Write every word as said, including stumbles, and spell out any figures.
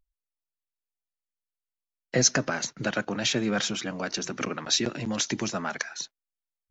És capaç de reconèixer diversos llenguatges de programació i molts tipus de marques.